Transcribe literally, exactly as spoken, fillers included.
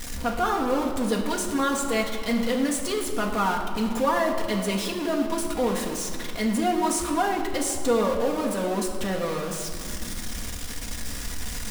Papa wrote to the postmaster, and Ernestine's papa inquired at the Hindon post office, and there was quite a stir over the lost travelers.